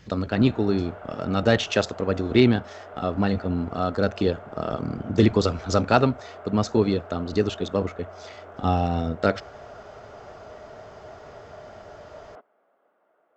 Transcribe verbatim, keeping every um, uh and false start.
Там на каникулы, на даче часто проводил время в маленьком городке далеко за, за МКАДом, в Подмосковье, там с дедушкой, с бабушкой. Так что